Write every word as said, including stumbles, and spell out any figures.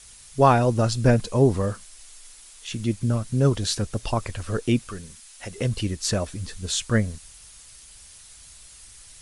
While thus bent over, she did not notice that the pocket of her apron had emptied itself into the spring.